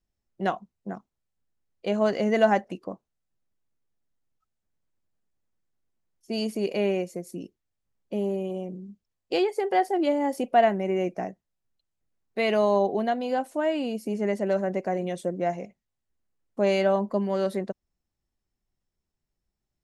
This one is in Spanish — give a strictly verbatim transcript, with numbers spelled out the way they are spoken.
No, no. Es, o- es de los áticos. Sí, sí, ese sí. Eh, y ella siempre hace viajes así para Mérida y tal. Pero una amiga fue y sí se le salió bastante cariñoso el viaje. Fueron como doscientos.